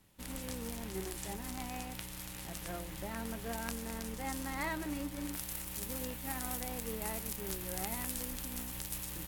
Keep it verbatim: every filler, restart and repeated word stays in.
and then I had, I drove down my gun and then my ammunition, to the eternal day, the Argentine and